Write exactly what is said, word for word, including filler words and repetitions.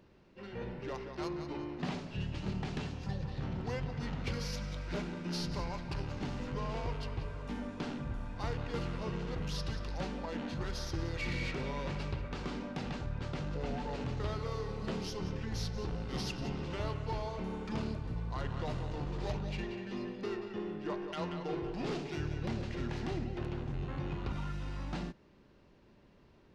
Your hand on me. When we kissed at the start of the flood, I get her lipstick on my dressing shirt. For a fellow who's a policeman, this will never do. I got the rocking pneumonia and the boogie woogie woo.